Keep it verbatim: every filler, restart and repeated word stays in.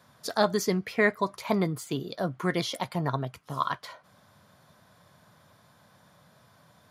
of this empirical tendency of British economic thought.